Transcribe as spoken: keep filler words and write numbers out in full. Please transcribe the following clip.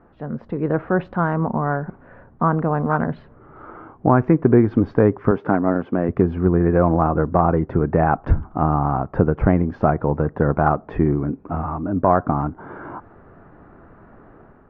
to either first-time or ongoing runners? Well, I think the biggest mistake first-time runners make is really they don't allow their body to adapt uh, to the training cycle that they're about to um, embark on.